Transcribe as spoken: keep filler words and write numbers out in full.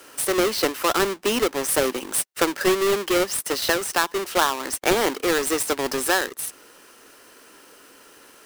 Destination for unbeatable savings, from premium gifts to show-stopping flowers and irresistible desserts.